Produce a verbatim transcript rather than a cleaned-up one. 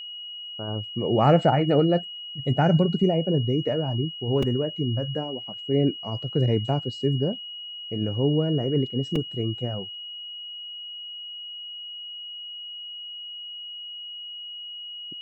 ف- وعارف عايز اقول لك، انت عارف برضو في لعيبه انا اتضايقت قوي عليه وهو دلوقتي مبدع وحرفيا اعتقد هيتباع في الصيف ده، اللي هو اللعيب اللي كان اسمه ترينكاو.